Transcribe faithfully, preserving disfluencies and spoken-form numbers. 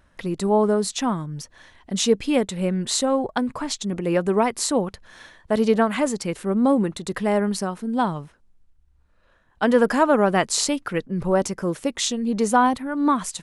to all those charms, and she appeared to him so unquestionably of the right sort that he did not hesitate for a moment to declare himself in love. Under the cover of that sacred and poetical fiction he desired her a masterful